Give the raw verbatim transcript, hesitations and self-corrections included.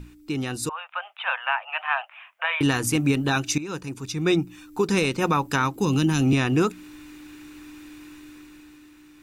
Tiền nhàn rỗi vẫn trở lại ngân hàng. Đây là diễn biến đáng chú ý ở Thành phố Hồ Chí Minh. Cụ thể, theo báo cáo của Ngân hàng Nhà nước,